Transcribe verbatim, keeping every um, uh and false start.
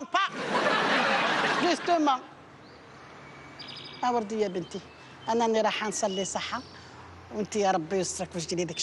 جستما أوردي يا بنتي، أنا اللي راح نصلي صحة، وأنت يا ربي يسترك في جديدك.